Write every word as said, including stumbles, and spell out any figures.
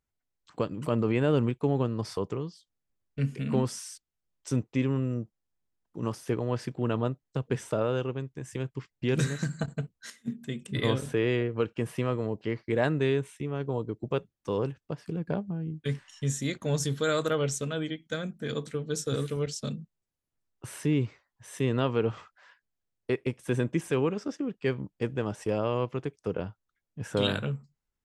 Cuando, cuando viene a dormir como con nosotros, es como Ujú. s- sentir un, no sé cómo decir, como una manta pesada de repente encima de tus piernas. Te No creo. sé, porque encima como que es grande, encima como que ocupa todo el espacio de la cama y Es que sí, es como si fuera otra persona directamente, otro peso de otra s- persona. sí, sí, no, pero eh, eh, ¿te sentís seguro eso sí? Porque es, es demasiado protectora esa, Claro.